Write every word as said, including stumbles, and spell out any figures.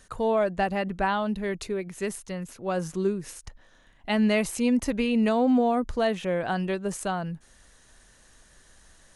cord that had bound her to existence was loosed, and there seemed to be no more pleasure under the sun.